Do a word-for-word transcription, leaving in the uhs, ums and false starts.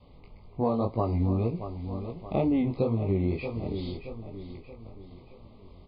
one upon U L and incoming radiation is